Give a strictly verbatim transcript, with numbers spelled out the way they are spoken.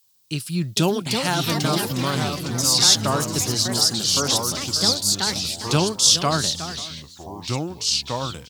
If you don't, you don't have, have enough money, money to start the business in the first place, don't start it. Don't start it. Don't start it.